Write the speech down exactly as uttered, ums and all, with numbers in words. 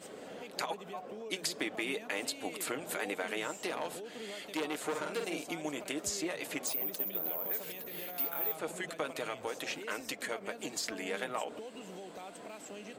Taugt X B B eins Punkt fünf eine Variante auf, die eine vorhandene Immunität sehr effizient unterläuft, die alle verfügbaren therapeutischen Antikörper ins Leere laufen